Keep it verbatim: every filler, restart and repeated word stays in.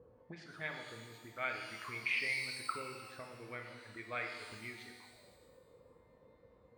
Missus Hamilton was divided between shame at the clothes of some of the women and delight at the music.